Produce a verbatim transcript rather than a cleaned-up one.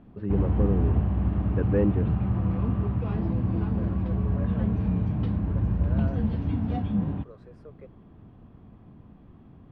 Sí, yo me acuerdo de, de Avengers. ¿Un proceso que